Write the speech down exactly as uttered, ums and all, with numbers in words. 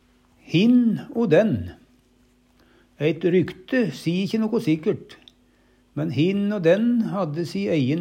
Hin og den. Et rykte sier ikke noe sikkert, men hin og den hadde si egen